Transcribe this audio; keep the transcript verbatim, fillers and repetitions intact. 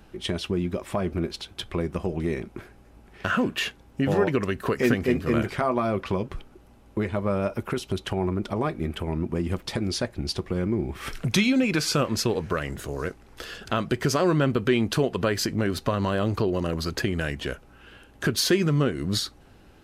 chess where you've got five minutes to, to play the whole game. Ouch. You've or really got to be quick in, thinking in, for in that. In the Carlisle Club, we have a, a Christmas tournament, a lightning tournament, where you have ten seconds to play a move. Do you need a certain sort of brain for it? Um, because I remember being taught the basic moves by my uncle when I was a teenager. Could see the moves,